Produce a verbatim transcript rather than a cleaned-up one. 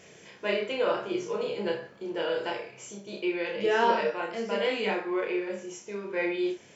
but you think about it it's only in the in the like city area that it's so advanced but then their rural areas is still very